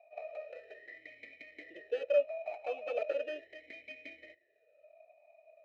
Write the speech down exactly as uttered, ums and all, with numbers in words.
De cuatro a seis de la tarde.